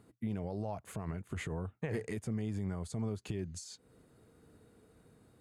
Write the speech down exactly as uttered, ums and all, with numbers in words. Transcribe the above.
you know, a lot from it for sure. Yeah. It's amazing though. Some of those kids,